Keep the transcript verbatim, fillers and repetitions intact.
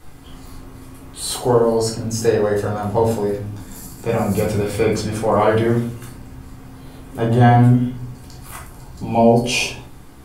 squirrels can stay away from them. Hopefully they don't get to the figs before I do. Again, mulch